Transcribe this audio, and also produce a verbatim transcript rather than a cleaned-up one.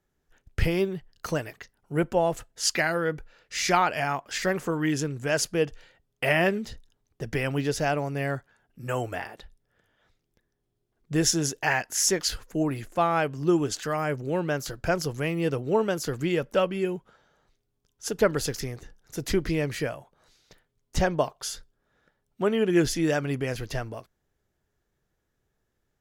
Pain Clinic, Ripoff, Scarab, Shot Out, Strength for a Reason, Vespid, and the band we just had on there, Nomad. This is at six forty-five Lewis Drive, Warminster, Pennsylvania, the Warminster V F W, September sixteenth. It's a two p.m. show. ten bucks. When are you going to go see that many bands for ten bucks?